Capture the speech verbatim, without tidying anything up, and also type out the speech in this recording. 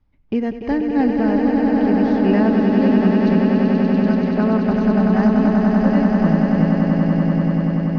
Era tan malvado que vigilaba de noche y no dejaba pasar a nadie por el puente.